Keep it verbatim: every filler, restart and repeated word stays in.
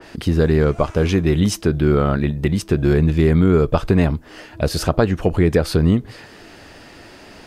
qu'ils allaient partager des listes de, des listes de N V M E partenaires. Ce ne sera pas du propriétaire Sony.